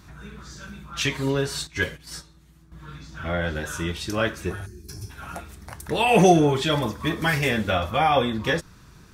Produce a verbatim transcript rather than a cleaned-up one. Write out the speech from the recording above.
chickenless strips. Alright, let's see if she likes it. Oh, she almost bit my hand off. Wow, you guess